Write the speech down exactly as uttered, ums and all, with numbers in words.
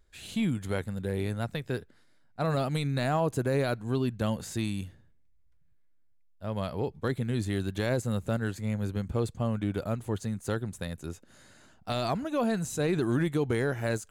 huge back in the day. And I think that, I don't know, I mean, now, today, I really don't see, oh my, well, breaking news here. The Jazz and the Thunder's game has been postponed due to unforeseen circumstances. Uh, I'm going to go ahead and say that Rudy Gobert has